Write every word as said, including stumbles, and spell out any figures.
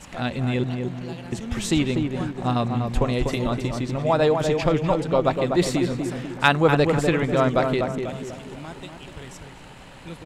Uh, in the is preceding um, twenty eighteen nineteen season, and why they obviously chose not to go back in this season, and whether they're considering going back in.